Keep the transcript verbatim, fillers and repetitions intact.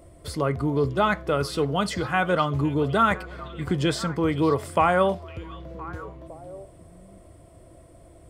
like Google Doc does. So once you have it on Google Doc, you could just simply go to File,